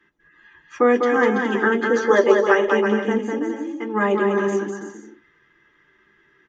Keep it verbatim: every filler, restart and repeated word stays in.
For a time he earned his living by giving fencing and riding lessons.